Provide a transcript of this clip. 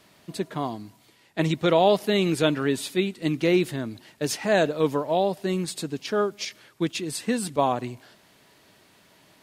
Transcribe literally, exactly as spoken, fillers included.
to come. And he put all things under his feet and gave him as head over all things to the church, which is his body,